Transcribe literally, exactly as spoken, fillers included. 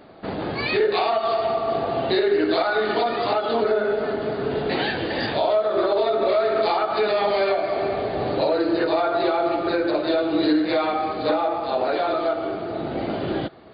कि आप एक दानिशमंद खातून है और रबर बैंक आपके नाम आया और इसके बाद ही आप इतने तबियत हुए कि आप